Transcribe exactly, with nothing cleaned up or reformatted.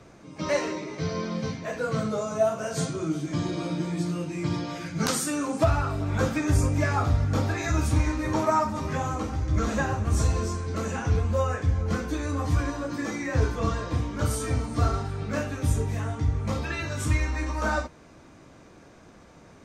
Et demandoi adesso così, non visto di non si ufa, non ti sentiamo, non ti desvidi por avocado, non ha non sis, non ha non doi, non ti ma prima ti e poi, non si ufa, non ti sentiamo, non ti desvidi por avocado.